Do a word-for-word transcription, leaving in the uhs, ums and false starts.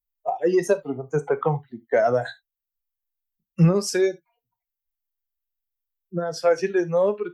Ay, esa pregunta está complicada. No sé, más fáciles no, porque